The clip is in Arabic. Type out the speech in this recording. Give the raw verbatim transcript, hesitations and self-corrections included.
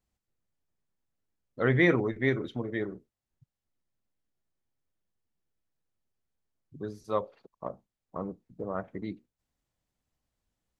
ريفيرو ريفيرو اسمه ريفيرو. بالظبط. انا كنت معاك في دي.